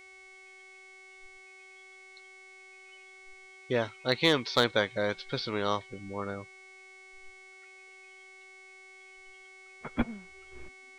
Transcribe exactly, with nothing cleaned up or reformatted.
Yeah, I can't snipe that guy. It's pissing me off even more now.